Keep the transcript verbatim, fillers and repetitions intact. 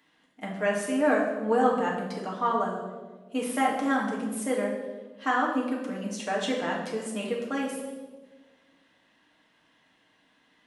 and pressed the earth well back into the hollow. He sat down to consider how he could bring his treasure back to its native place.